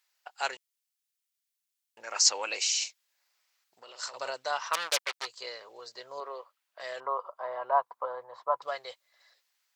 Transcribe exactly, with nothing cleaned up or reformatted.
رسولی شي. بله خبره دا هم ده په دې کې اوس د نورو ایالو ایالاتو په نسبت باندې